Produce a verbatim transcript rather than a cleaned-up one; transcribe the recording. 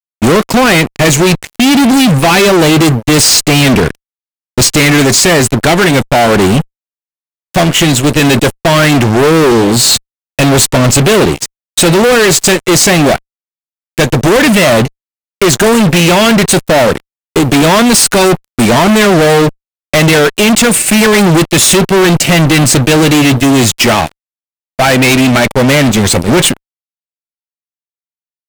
your client has repeatedly violated this standard. The standard that says the governing authority functions within the defined roles and responsibilities. So the lawyer is, t- is saying what? That the Board of Ed is going beyond its authority, beyond the scope, beyond their role, and they're interfering with the superintendent's ability to do his job by maybe micromanaging or something, which